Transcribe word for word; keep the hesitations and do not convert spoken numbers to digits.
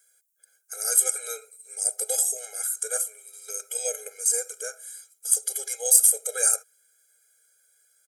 انا عايز اقولك ان مع التضخم مع اختلاف الدولار لما زاد ده خطته دي باظت، فاضطر يعدل.